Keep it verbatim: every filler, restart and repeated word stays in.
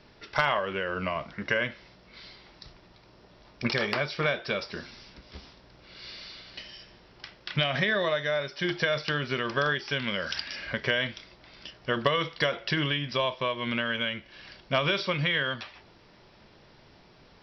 power there or not, okay? Okay, that's for that tester. Now here what I got is two testers that are very similar, okay? They're both got two leads off of them and everything. Now this one here